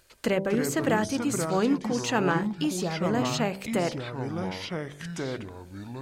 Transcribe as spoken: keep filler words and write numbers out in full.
Trebaju se vratiti svojim kućama, izjavila je Schechter.